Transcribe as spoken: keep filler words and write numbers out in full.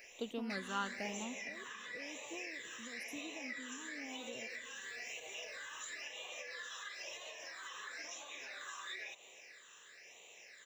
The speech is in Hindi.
तो जो मज़ा आता है ना,